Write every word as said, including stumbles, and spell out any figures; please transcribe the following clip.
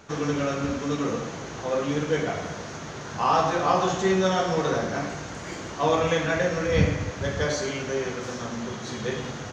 ಗುಣಗಳನ್ನು ಗುಣಗಳು ಅವರಲ್ಲಿ ಇರಬೇಕಾಗುತ್ತೆ. ಆದ ಆ ದೃಷ್ಟಿಯಿಂದ ನಾನು ನೋಡಿದಾಗ ಅವರಲ್ಲಿ ನಡೆ ನುಡಿ ವ್ಯತ್ಯಾಸ ಇಲ್ಲದೆ ಇರೋದನ್ನು ನಾನು ಗುರುತಿಸಿದ್ದೆ.